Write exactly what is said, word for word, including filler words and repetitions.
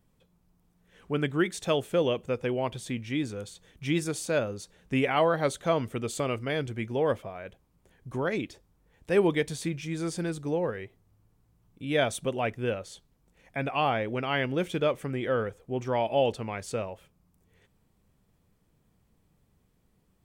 When the Greeks tell Philip that they want to see Jesus, Jesus says, "The hour has come for the Son of Man to be glorified." Great! They will get to see Jesus in his glory. Yes, but like this. "And I, when I am lifted up from the earth, will draw all to myself."